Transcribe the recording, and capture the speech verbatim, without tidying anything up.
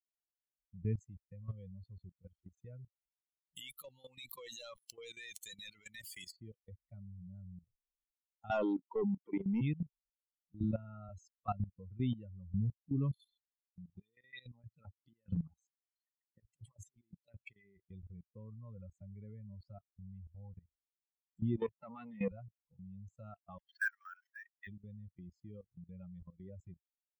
del sistema venoso superficial. Y como único ella puede tener beneficio es caminando. Al comprimir las pantorrillas, los músculos de nuestras piernas, esto facilita que el retorno de la sangre venosa mejore. Y de esta manera comienza a observarse el beneficio de la mejoría